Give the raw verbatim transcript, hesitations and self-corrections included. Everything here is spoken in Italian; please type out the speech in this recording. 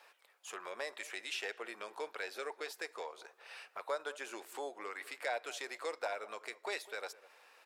Sul momento i suoi discepoli non compresero queste cose, ma quando Gesù fu glorificato si ricordarono che questo era